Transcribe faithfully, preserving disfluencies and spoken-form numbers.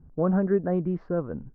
one hundred ninety-seven.